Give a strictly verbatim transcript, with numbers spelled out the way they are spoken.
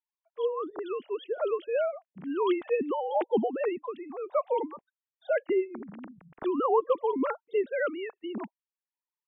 Aunque lo social lo sea, lo hice no como médico, sino de otra forma. Saqué de una u otra forma, ese era mi destino.